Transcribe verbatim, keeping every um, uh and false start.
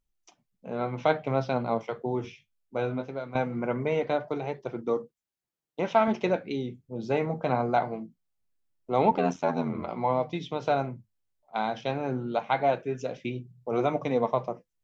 مفك مثلا أو شاكوش، بدل ما تبقى م- مرمية كده في كل حتة في الدرج. ينفع أعمل كده بإيه؟ وإزاي ممكن أعلقهم؟ لو ممكن أستخدم مغناطيس مثلا عشان الحاجة تلزق فيه، ولا ده ممكن يبقى خطر؟